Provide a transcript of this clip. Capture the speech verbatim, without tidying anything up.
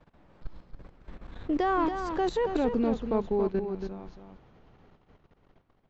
Да, скажи прогноз погоды на завтра.